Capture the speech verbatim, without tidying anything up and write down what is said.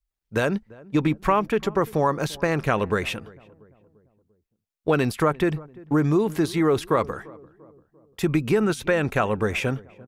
Then, you'll be prompted to perform a span calibration. When instructed, remove the zero scrubber. To begin the span calibration,